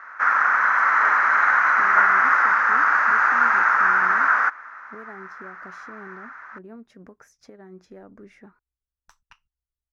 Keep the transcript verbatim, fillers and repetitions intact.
bw'erangi ya kashenda buri omu kibokisi ky'erangi ya bujwa.